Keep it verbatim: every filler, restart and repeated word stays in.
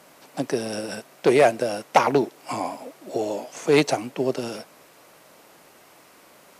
那个对岸的大陆啊，我非常多的